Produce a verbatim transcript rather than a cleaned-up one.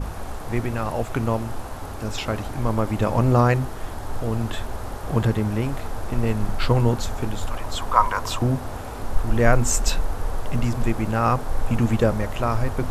Webinar aufgenommen. Das schalte ich immer mal wieder online und unter dem Link in den Shownotes findest du den Zugang dazu. Du lernst in diesem Webinar, wie du wieder mehr Klarheit bekommst.